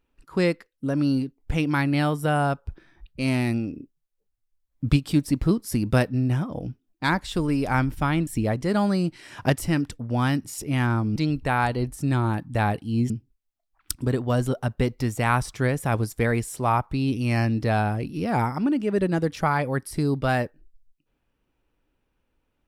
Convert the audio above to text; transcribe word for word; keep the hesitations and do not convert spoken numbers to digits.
quick, let me paint my nails up and be cutesy pootsy. But no, actually, I'm fine. See, I did only attempt once, and I think that it's not that easy. But it was a bit disastrous. I was very sloppy, and uh, yeah, I'm going to give it another try or two, but